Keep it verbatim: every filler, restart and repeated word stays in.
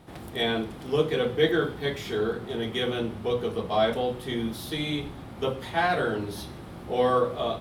and look at a bigger picture in a given book of the Bible to see the patterns or uh,